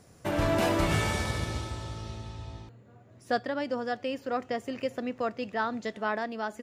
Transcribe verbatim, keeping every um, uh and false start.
सत्रह मई दो हजार तेईस सुरौठ तहसील के समीपवर्ती ग्राम जटवाड़ा निवासी